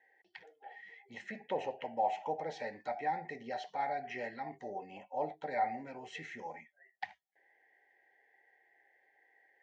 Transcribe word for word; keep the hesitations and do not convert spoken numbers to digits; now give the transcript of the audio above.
Il fitto sottobosco presenta piante di asparagi e lamponi, oltre a numerosi fiori.